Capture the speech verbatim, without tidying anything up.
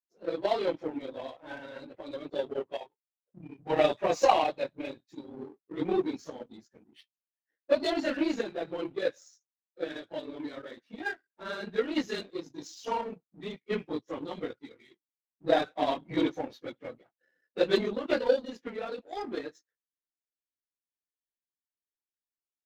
volume formula and the fundamental work of Borel-Prasad that went to removing some of these conditions. But there is a reason that one gets a polynomial right here, and the reason is the strong deep input from number theory that are uniform spectral gap. That when you look at all these periodic orbits,